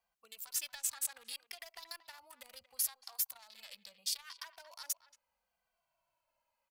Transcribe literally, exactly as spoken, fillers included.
Universitas Hasanuddin kedatangan tamu dari Pusat Australia Indonesia atau